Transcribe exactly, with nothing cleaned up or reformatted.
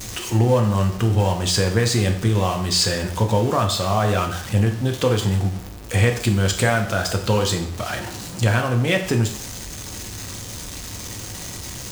luonnon tuhoamiseen, vesien pilaamiseen koko uransa ajan, ja nyt, nyt olisi niin kuin hetki myös kääntää sitä toisinpäin. Ja hän oli miettinyt